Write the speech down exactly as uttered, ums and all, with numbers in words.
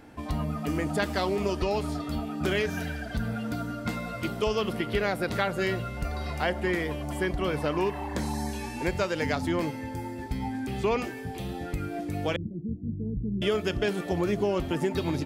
En Menchaca uno, dos, tres. Y todos los que quieran acercarse a este centro de salud, en esta delegación. Son cuarenta y cinco punto ocho millones de pesos, como dijo el presidente municipal.